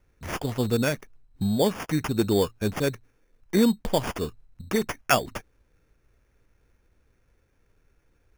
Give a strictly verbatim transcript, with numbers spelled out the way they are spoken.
Scruff of the Neck musky to the door and said, "Imposter, get out."